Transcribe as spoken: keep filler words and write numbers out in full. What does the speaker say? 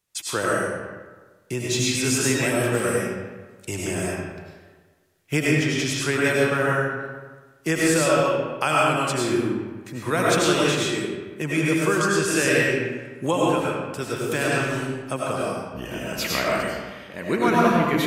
prayer. In Jesus' name I pray. Amen. Hey, did you just pray that prayer? If so, I want to congratulate you and be the first to say, welcome to the family of God. Yeah, that's right. And we want to help you get